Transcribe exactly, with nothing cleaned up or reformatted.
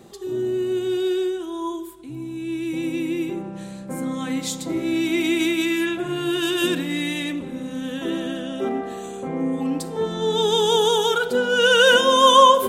Und warte auf